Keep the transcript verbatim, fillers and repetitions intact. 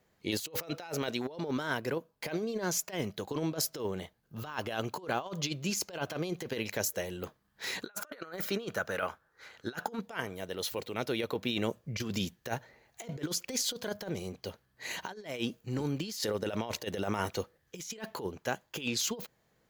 Il suo fantasma di uomo magro cammina a stento con un bastone, vaga ancora oggi disperatamente per il castello. La storia non è finita però. La compagna dello sfortunato Jacopino, Giuditta, ebbe lo stesso trattamento. A lei non dissero della morte dell'amato e si racconta che il suo